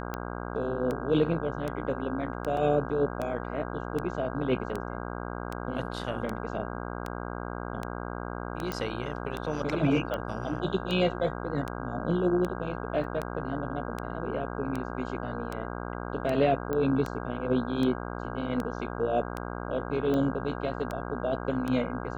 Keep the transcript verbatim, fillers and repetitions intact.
तो वो लेकिन पर्सनैलिटी डेवलपमेंट का जो पार्ट है उसको भी साथ में लेके चलते हैं अच्छा कंटेंट के साथ। हाँ ये सही है फिर तो क्योंकि मतलब हम यही करता हूँ हमको मैं। तो कई एस्पेक्ट पे ध्यान हाँ उन लोगों को तो कई एस्पेक्ट पे ध्यान रखना पड़ता है ना भाई। आपको इंग्लिश भी सिखानी है तो पहले आपको इंग्लिश सिखाएंगे भाई, ये ये चीज़ें हैं इनको सीखो आप, और फिर उनको भाई कैसे आपको बात करनी है इनके